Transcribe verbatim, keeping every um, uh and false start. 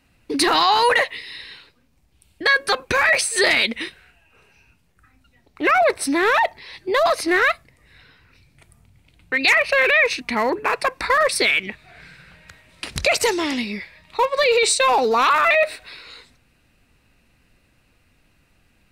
Toad? That's a person! No, it's not. No, it's not. Yes, it is, Toad. That's a person. Get him out of here. Hopefully he's still alive.